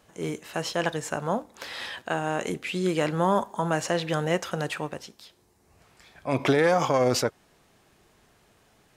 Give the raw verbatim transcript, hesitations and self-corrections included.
et facial récemment, euh, et puis également en massage bien-être naturopathique. En clair, ça